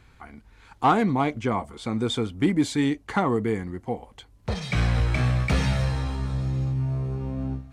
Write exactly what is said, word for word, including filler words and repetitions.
I'm Mike Jarvis, and this is B B C Caribbean Report.